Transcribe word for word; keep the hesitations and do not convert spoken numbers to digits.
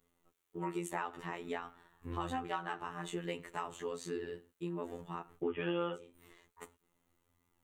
working style 不太一样，好像比较难把它去 link 到说是英文文化。我觉得